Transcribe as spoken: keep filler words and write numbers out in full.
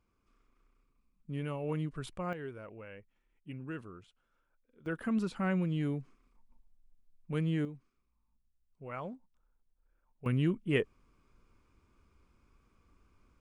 You know, when you perspire that way in rivers, there comes a time when you, when you, well, when you it.